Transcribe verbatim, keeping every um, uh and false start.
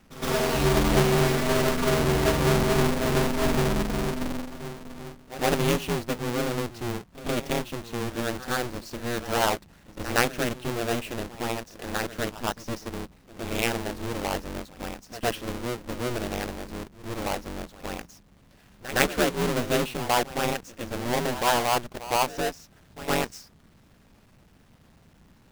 One of the issues that we really need to pay attention to during times of severe drought is nitrate accumulation in plants and nitrate toxicity in the animals utilizing those plants, especially the ruminant animals utilizing those plants. Nitrate utilization by plants is a normal biological process. Plants